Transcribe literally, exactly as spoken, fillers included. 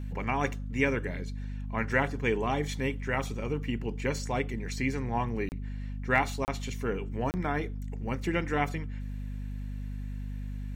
but not like the other guys. On Draft, you play live snake drafts with other people just like in your season-long league. Drafts last just for one night. Once you're done drafting,